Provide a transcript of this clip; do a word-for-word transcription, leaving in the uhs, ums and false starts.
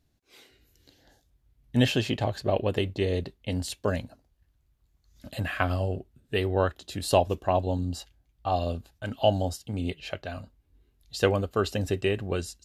Initially, she talks about what they did in spring and how they worked to solve the problems of an almost immediate shutdown. She said one of the first things they did was